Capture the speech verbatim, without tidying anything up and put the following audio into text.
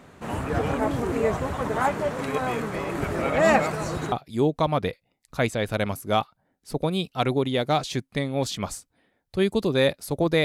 ようかまで開催されますが、そこにアルゴリアが出展をします。ということで、そこで